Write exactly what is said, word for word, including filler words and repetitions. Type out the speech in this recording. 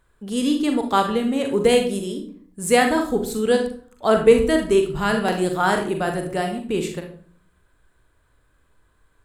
گیری کے مقابلے میں ادے گیری زیادہ خوبصورت اور بہتر دیکھ بھال والی غار عبادت گاہیں پیش کرتی ہے۔